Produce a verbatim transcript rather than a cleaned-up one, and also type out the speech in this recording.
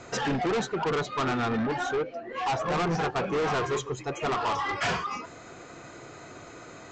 Les pintures que corresponen al mur sud estaven repetides als dos costats de la porta.